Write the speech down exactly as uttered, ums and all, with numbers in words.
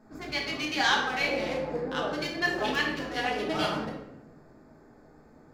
उसे कहते दीदी आप बड़े हैं, आप मुझे इतना सम्मान क्यों करा कि मैं नहीं